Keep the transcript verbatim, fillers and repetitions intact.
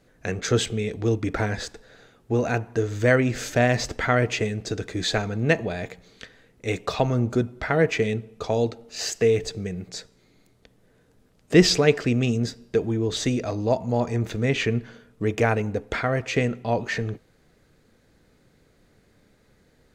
and trust me, it will be passed, will add the very first parachain to the Kusama network, a common good parachain called State Mint. This likely means that we will see a lot more information regarding the parachain auction.